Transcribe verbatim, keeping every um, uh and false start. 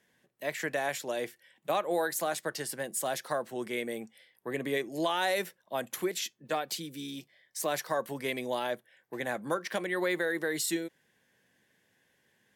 extra-life.org slash participant slash carpool gaming. We're going to be live on twitch.tv slash carpool gaming live. We're going to have merch coming your way very, very soon.